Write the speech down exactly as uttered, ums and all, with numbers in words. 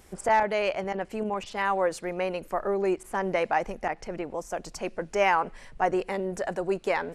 Saturday, and then a few more showers remaining for early Sunday, but I think the activity will start to taper down by the end of the weekend.